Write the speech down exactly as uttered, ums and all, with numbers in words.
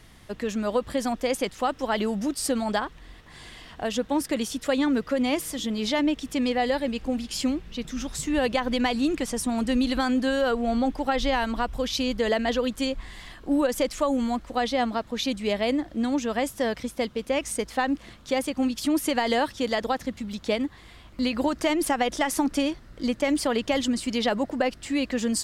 que je me représentais cette fois pour aller au bout de ce mandat. Je pense que les citoyens me connaissent, je n'ai jamais quitté mes valeurs et mes convictions. J'ai toujours su garder ma ligne, que ce soit en deux mille vingt-deux où on m'encourageait à me rapprocher de la majorité ou cette fois où on m'encourageait à me rapprocher du R N. Non, je reste Christelle Pétex, cette femme qui a ses convictions, ses valeurs, qui est de la droite républicaine. Les gros thèmes, ça va être la santé, les thèmes sur lesquels je me suis déjà beaucoup battue et que je ne